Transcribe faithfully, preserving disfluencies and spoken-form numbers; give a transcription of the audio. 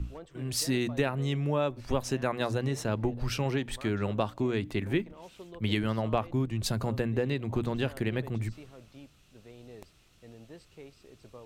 ces derniers mois, voire ces dernières années, ça a beaucoup changé puisque l'embargo a été levé. Mais il y a eu un embargo d'une cinquantaine d'années, donc autant dire que les mecs ont dû